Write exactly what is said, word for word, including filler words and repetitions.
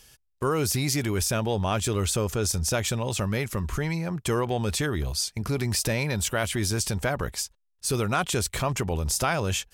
Burrow's easy-to-assemble modular sofas and sectionals are made from premium, durable materials, including stain and scratch-resistant fabrics. So they're not just comfortable and stylish,